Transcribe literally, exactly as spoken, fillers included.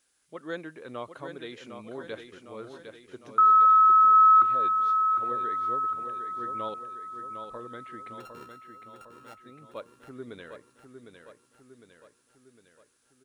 What rendered an accommodation more desperate was that the heads, however exorbitant, were acknowledged. Parliamentary committee, nothing but preliminary, preliminary, preliminary, preliminary.